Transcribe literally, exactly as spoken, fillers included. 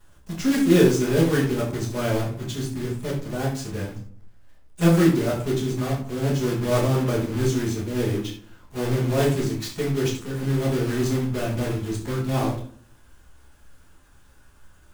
The truth is that every death is violent, which is the effect of accident. Every death which is not gradually brought on by the miseries of age, or when life is extinguished for any other reason than that it is burnt out,